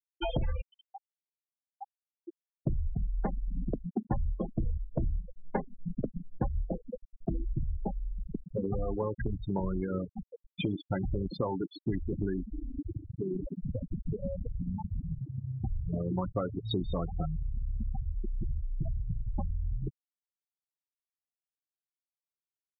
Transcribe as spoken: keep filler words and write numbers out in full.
So, uh, welcome to my uh, cheese painting sold exclusively to uh, my favourite seaside town.